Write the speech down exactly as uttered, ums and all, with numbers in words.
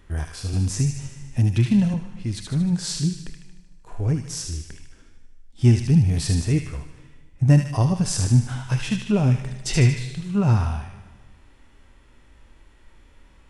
Your Excellency, and do you know, he is growing sleepy, quite sleepy. He has been here since April, and then all of a sudden I should like a taste of lye.